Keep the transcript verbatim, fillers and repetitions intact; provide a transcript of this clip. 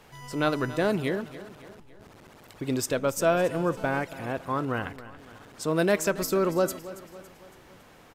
So now that we're done here, we can just step outside and we're back at On Rack. So in the next episode of Let's